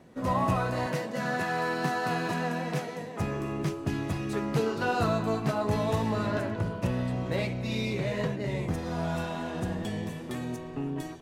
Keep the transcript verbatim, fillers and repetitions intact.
More than a dime. Took the love of my woman to make the ending.